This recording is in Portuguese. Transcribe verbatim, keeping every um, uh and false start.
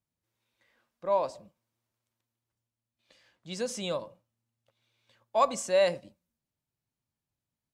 Próximo. Diz assim, ó. Observe